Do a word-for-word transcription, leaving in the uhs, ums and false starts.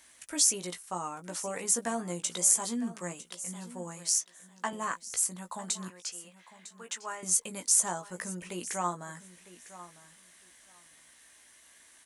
proceeded far before Isabel noted a sudden break in her voice, a lapse in her continuity, which was in itself a complete drama.